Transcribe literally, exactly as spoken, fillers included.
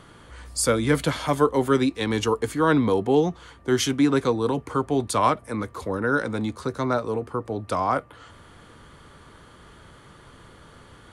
So you have to hover over the image, or if you're on mobile, there should be like a little purple dot in the corner, and then you click on that little purple dot.